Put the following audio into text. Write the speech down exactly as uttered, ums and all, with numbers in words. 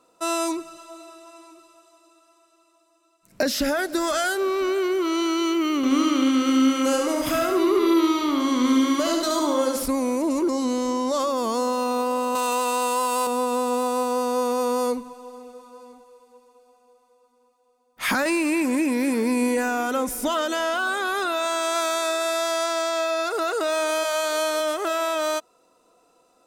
أشهد أن محمد رسول الله. حي على الصلاة.